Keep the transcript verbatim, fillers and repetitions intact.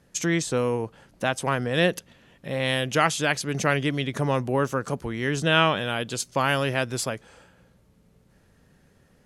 industry, so that's why I'm in it. And Josh has actually been trying to get me to come on board for a couple of years now, and I just finally had this like,